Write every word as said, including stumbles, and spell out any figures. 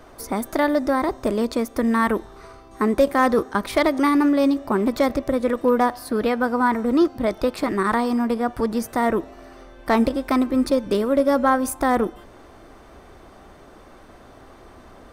శాస్త్రాల ద్వారా తెలియచేస్తున్నారు. అంతేకాదు అక్షర జ్ఞానం లేని కొండ జాతి ప్రజలు కూడా సూర్యభగవానుడిని ప్రత్యక్ష నారాయణుడిగా పూజిస్తారు. కంటికి కనిపించే దేవుడిగా భావిస్తారు.